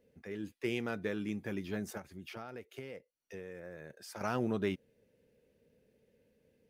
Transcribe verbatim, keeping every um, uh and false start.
il tema dell'intelligenza artificiale che eh, sarà uno dei